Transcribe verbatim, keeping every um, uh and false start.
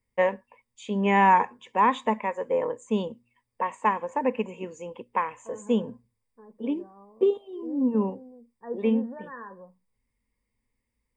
tinha debaixo da casa dela, assim, passava, sabe aquele riozinho que passa, assim? Ai, que legal. Limpinho, Hum, Aí você vivia limpinho. na água.